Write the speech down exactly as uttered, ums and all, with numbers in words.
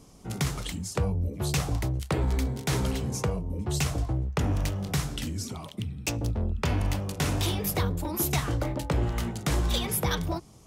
I can't stop, won't stop. I can't stop, won't stop. Can't stop. Can't stop, won't stop. Can't stop, won't.